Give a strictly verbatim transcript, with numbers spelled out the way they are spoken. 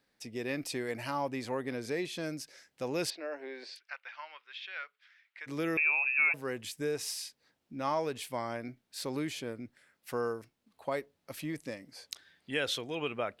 to get into, and how these organizations, the listener who's at the helm of the ship, could literally leverage this knowledge find solution for quite a few things. Yeah, so a little bit about